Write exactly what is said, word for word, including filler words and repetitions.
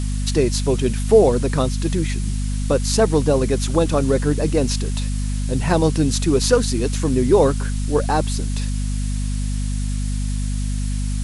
States voted for the Constitution, but several delegates went on record against it, and Hamilton's two associates from New York were absent.